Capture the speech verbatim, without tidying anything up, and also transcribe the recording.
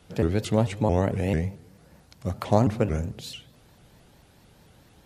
It's much more a, a confidence